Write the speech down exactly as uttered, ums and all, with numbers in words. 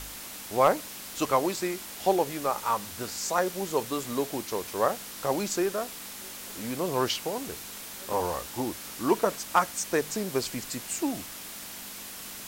Right? So can we say, all of you now are disciples of this local church, right? Can we say that? You're not responding. All right, good. Look at Acts thirteen, verse fifty-two.